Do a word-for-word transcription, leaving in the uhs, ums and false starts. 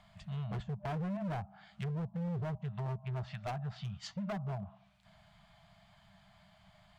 Sim. Mas seu pai vai lembrar. Eu botei um outdoor aqui na cidade assim, cidadão.